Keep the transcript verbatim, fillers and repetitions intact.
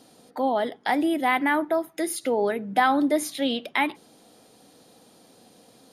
call, Ali ran out of the store down the street and